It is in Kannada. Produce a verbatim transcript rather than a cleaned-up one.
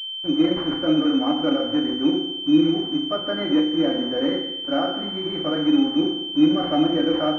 ಗೇಮ್ ಸಿಸ್ಟಮ್ಗಳು ಮಾತ್ರ ಲಭ್ಯವಿದ್ದು ನೀವು ಇಪ್ಪತ್ತನೇ ವ್ಯಕ್ತಿಯಾಗಿದ್ದರೆ ರಾತ್ರಿ ಇಡೀ ಹೊರಗಿರುವುದು ನಿಮ್ಮ ಸಮಯದ